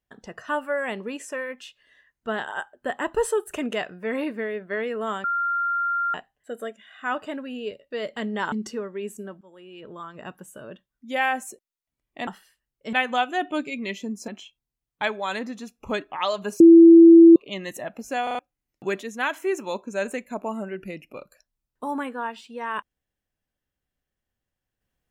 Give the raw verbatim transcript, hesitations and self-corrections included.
to cover and research, but uh, the episodes can get very, very, very long. So it's like, how can we fit enough into a reasonably long episode? Yes. And, and I love that book Ignition so much. I wanted to just put all of this in this episode, which is not feasible because that is a couple hundred page book. Oh my gosh, yeah.